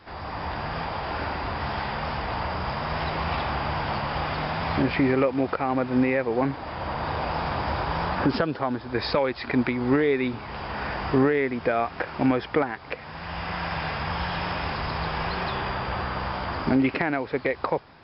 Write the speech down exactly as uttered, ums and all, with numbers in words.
And she's a lot more calmer than the other one. And sometimes the sides can be really, really dark, almost black. And you can also get copper.